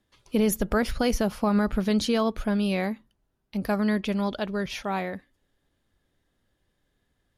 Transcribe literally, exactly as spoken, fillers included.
It is the birthplace of former Provincial Premier and Governor-General Edward Schreyer.